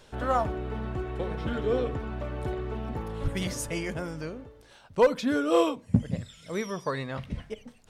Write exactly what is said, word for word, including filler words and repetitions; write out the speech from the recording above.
Fuck shit up. What do you say you're gonna do? Fuck shit up. Okay, are we recording now?